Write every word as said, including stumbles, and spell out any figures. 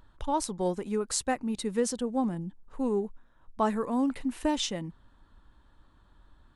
possible that you expect me to visit a woman who, by her own confession,